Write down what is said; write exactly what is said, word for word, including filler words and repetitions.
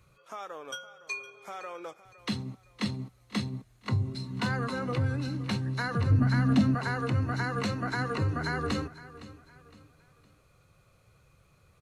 I don't know. I don't know. I remember when. I remember. I remember. I remember. I remember. I remember. I remember.